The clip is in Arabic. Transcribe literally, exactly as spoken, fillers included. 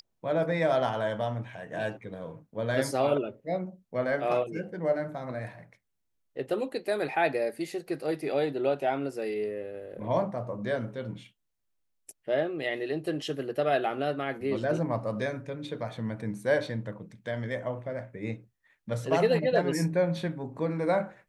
ولا بيا ولا عليا، بعمل حاجة قاعد كده اهو، ولا بس ينفع هقول لك أشتغل ولا ينفع هقول لك أسافر ولا ينفع أعمل أي حاجة. انت ممكن تعمل حاجه في شركه اي تي اي دلوقتي عامله زي، ما هو أنت هتقضيها انترنشيب. فاهم؟ يعني الانترنشيب اللي تبع اللي عاملاها مع الجيش دي. ولازم هتقضيها انترنشيب عشان ما تنساش أنت كنت بتعمل إيه أو فالح في إيه. بس ده بعد كده ما كده تعمل بس. انترنشيب وكل ده